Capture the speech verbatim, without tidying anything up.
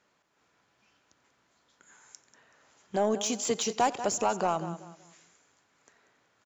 научиться читать по слогам